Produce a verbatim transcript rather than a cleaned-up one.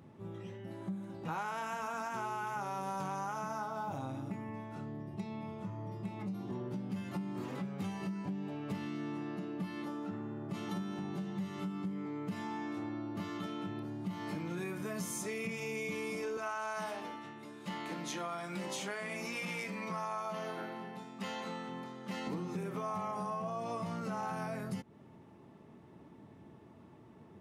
Ah, can live the sea life, can join the trademark. We'll live our whole lives